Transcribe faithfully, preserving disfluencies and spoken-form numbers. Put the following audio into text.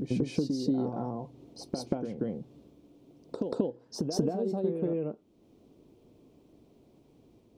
you should see our splash screen. Cool. Cool. So that, so that is how you create a